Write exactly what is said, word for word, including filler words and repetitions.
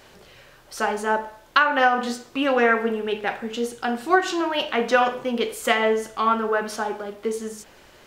size up. I don't know, just be aware when you make that purchase. Unfortunately, I don't think it says on the website like this is